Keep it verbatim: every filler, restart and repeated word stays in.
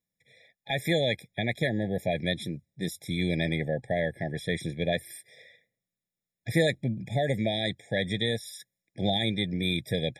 I feel like, and I can't remember if I've mentioned this to you in any of our prior conversations, but I, f- I feel like part of my prejudice blinded me to the